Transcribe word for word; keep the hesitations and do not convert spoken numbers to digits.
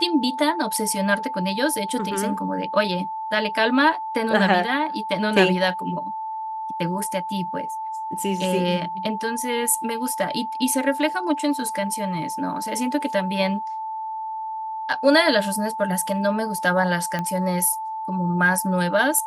te invitan a obsesionarte con ellos, de hecho te dicen Ujú. como de, oye, dale calma, ten una Ajá, vida y ten una sí, vida como que te guste a ti, pues. sí, sí, sí. Eh, entonces me gusta y, y se refleja mucho en sus canciones, ¿no? O sea, siento que también ah, una de las razones por las que no me gustaban las canciones como más nuevas